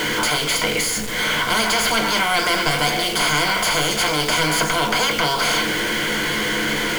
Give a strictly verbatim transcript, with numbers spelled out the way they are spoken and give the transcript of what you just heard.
teach this. And I just want you to remember that you can teach and you can support people.